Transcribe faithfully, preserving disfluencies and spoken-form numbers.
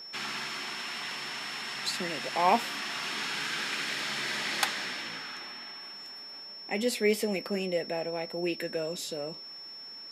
Turn it off. I just recently cleaned it about like a week ago, so